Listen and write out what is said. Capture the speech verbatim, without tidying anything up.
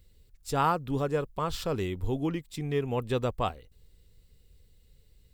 চা দুহাজার পাঁচ সালে ভৌগোলিক চিহ্নের মর্যাদা পায়।